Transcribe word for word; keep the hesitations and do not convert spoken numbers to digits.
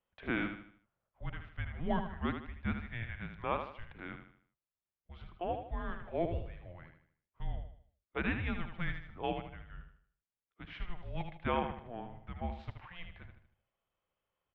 Tim, who would have been more correctly designated as Master Tim, was an awkward hobbledehoy who, at any other place than Elbenduger, should have looked down upon the most supreme con-